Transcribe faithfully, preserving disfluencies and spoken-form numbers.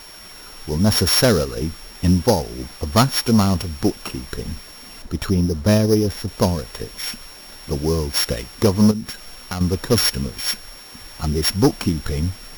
will necessarily involve a vast amount of bookkeeping between the various authorities, the world state government and the customers, and this bookkeeping